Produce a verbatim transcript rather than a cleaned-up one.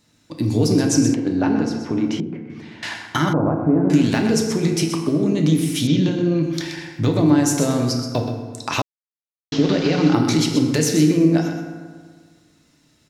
im Großen und Ganzen mit Landespolitik. Aber was wäre die Landespolitik ohne die vielen Bürgermeister, ob oder ehrenamtlich? Und deswegen